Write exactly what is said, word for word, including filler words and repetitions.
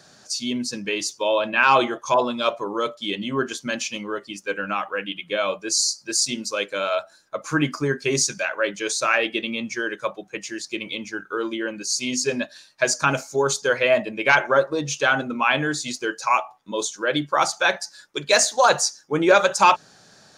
teams in baseball, and now you're calling up a rookie, and you were just mentioning rookies that are not ready to go. This this seems like a, a pretty clear case of that, right? Josiah getting injured, a couple pitchers getting injured earlier in the season has kind of forced their hand, and they got Rutledge down in the minors. He's their top most ready prospect. But guess what? When you have a top